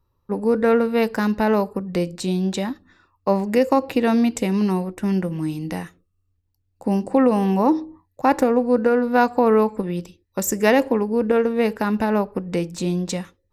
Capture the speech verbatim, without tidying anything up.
Luguudo oluva e Kampala okudda e Jinja ovugeko kilomita emu n'obutundu mwenda. Ku nkulungo kwata oluguudo oluvaako olwokubiri osigale ku luguudo oluva e Kampala okudda e Jinja.